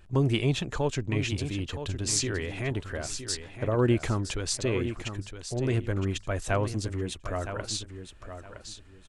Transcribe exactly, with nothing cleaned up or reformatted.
Among the ancient cultured nations of Egypt and Assyria, handicrafts had already come to a stage which could only have been reached by thousands of years of progress.